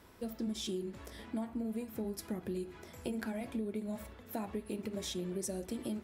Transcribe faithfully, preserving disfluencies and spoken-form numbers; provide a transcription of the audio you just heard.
of the machine, not moving folds properly, incorrect loading of fabric into machine resulting in